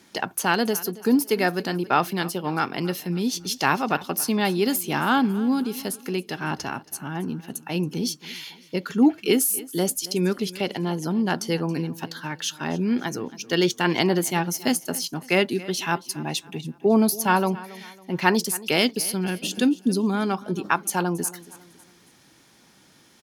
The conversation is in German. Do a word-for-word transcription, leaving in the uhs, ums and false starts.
abzahle, desto günstiger wird dann die Baufinanzierung am Ende für mich. Ich darf aber trotzdem ja jedes Jahr nur die festgelegte Rate abzahlen, jedenfalls eigentlich. Wer klug ist, lässt sich die Möglichkeit einer Sondertilgung in den Vertrag schreiben. Also stelle ich dann Ende des Jahres fest, dass ich noch Geld übrig habe, zum Beispiel durch eine Bonuszahlung, dann kann ich das Geld bis zu einer bestimmten Summe noch in die Abzahlung des